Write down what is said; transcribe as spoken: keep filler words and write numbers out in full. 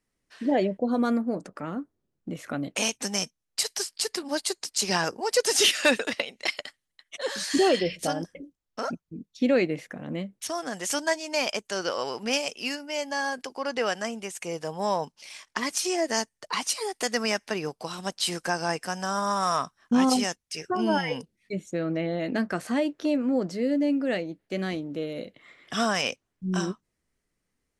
じゃあ、横浜の方とかですかね。えっとね、ちょっと、ちょっともうちょっと違う。もうちょっと違うラインで。広いですそん、んからね。広いですからね。そうなんで、そんなにね、えっと、名、有名なところではないんですけれども、アジアだ、アジアだったらでもやっぱり横浜中華街かな。アああ、ジアっていう、うハワイん。ですよね。なんか最近もうじゅうねんぐらい行ってないんで、はい。うん、あ、